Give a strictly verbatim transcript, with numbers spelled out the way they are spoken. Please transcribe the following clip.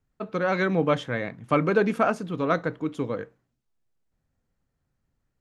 بطريقه غير مباشره يعني، فالبيضه دي فقست وطلعت كتكوت صغير.